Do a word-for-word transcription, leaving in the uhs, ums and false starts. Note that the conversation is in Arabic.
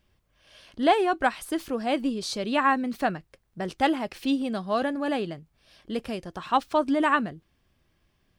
لا يبرح سفر هذه الشريعة من فمك، بل تلهك فيه نهارا وليلا لكي تتحفظ للعمل.